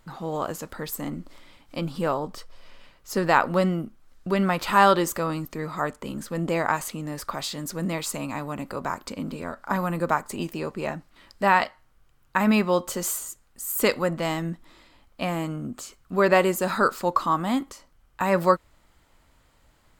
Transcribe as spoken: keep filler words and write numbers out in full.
whole as a person and healed, so that when when my child is going through hard things, when they're asking those questions, when they're saying, I want to go back to India, or I want to go back to Ethiopia, that I'm able to s- sit with them, and where that is a hurtful comment, I have worked